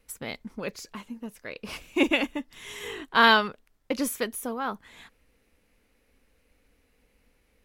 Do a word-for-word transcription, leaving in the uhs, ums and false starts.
which I think that's great. um, it just fits so well.